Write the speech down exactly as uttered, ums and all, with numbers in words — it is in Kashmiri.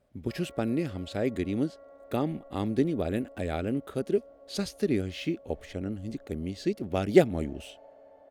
بہٕ چھس پننہ ہمسایہ گٔری منٛز کم آمدنی والین عیالن خٲطرٕ سستہٕ رہٲیشی آپشنن ہنٛز کمی سۭتۍ واریاہ مایوس۔